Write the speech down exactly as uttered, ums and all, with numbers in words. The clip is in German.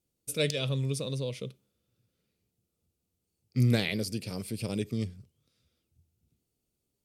Das drei gleich an, nur dass es anders ausschaut. Nein, also die Kampfmechaniken